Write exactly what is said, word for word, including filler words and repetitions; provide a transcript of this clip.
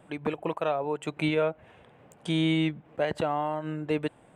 बिल्कुल ख़राब हो चुकी है कि पहचान दे